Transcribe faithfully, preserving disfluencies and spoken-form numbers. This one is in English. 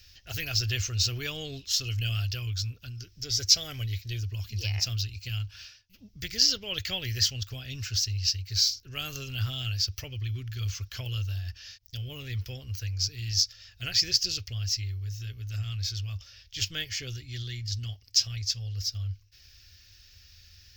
I think that's the difference. So we all sort of know our dogs, and, and there's a time when you can do the blocking yeah. thing, and times that you can't. Because it's a border collie, this one's quite interesting, you see, because rather than a harness, I probably would go for a collar there. Now, one of the important things is, and actually this does apply to you with the, with the harness as well, just make sure that your lead's not tight all the time.